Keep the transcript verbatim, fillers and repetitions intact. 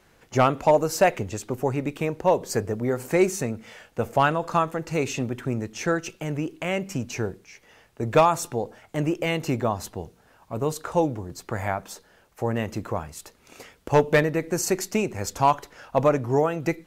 John Paul the Second, just before he became Pope, said that we are facing the final confrontation between the church and the anti-church, the gospel and the anti-gospel. Are those code words, perhaps, for an antichrist? Pope Benedict the Sixteenth has talked about a growing dictatorship